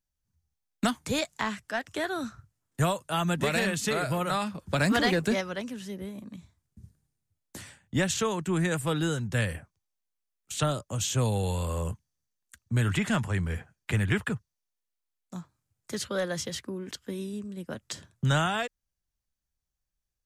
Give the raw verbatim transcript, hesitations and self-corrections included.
Nå. Det er godt gættet. Jo, ja, men det hvordan, kan jeg se på dig. Nå, hvordan kan hvordan, du gætte det? Ja, hvordan kan du se det egentlig? Jeg så, du her forleden dag sad og så uh, Melodi Grand Prix med Kenneth Lytke. Nå, det troede jeg ellers, jeg skulle rimelig godt. Nej.